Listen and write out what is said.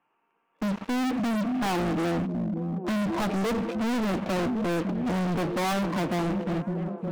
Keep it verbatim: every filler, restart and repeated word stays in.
He sees him fondly, and had looked irritated when the boy had answered.